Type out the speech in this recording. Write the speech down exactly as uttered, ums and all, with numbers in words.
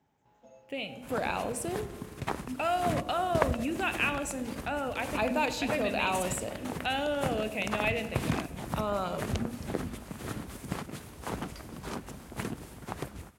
thing. For Allison? Oh, oh, you thought Allison. Oh, I think I thought she I killed Allison. Oh, okay. No, I didn't think that. Um.